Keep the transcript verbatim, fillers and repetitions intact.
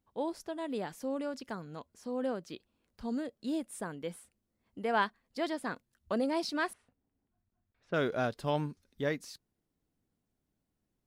オーストラリア総領事館の総領事トム・イエーツさんです。ではジョジョさんお願いします。So、uh, Tom Yates